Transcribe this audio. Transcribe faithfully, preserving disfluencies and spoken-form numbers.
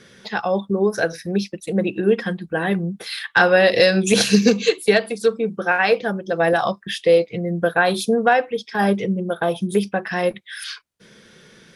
auch los. Also für mich wird sie immer die Öltante bleiben. Aber ähm, sie, sie hat sich so viel breiter mittlerweile aufgestellt in den Bereichen Weiblichkeit, in den Bereichen Sichtbarkeit.